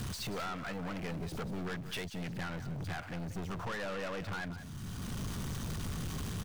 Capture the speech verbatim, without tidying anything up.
to, um, I didn't want to get into this, but we were chasing it down as it was happening. This is recorded L A Times